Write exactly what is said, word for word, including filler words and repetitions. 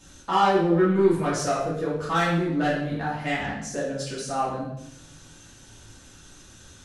"I will remove myself if you'll kindly lend me a hand," said Mister Sodlin.